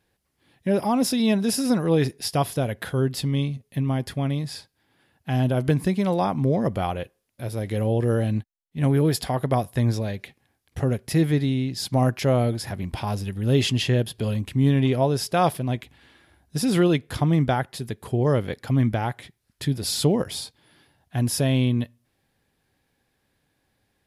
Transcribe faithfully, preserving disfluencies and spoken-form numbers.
You know, honestly, you know, this isn't really stuff that occurred to me in my twenties. And I've been thinking a lot more about it as I get older. And, you know, we always talk about things like productivity, smart drugs, having positive relationships, building community, all this stuff. And like, this is really coming back to the core of it, coming back to the source and saying,